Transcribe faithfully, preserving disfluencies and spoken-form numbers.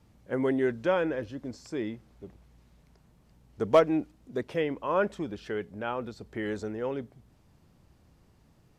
And when you're done, as you can see, the, the button that came onto the shirt now disappears, and the only